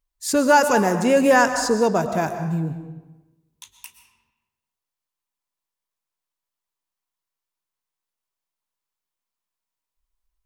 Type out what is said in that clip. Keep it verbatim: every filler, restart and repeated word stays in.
sun ratsa Najeriya sun raba ta biyu.